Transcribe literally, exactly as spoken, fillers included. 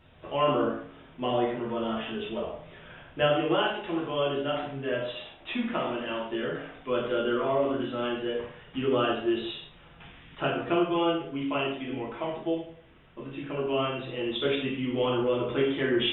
armor Mali cummerbund option as well. Now, the elastic cummerbund is not something that's too common out there, but uh, there are other designs that utilize this type of cummerbund. We find it to be the more comfortable of the two cummerbunds, and especially if you want to run a plate carrier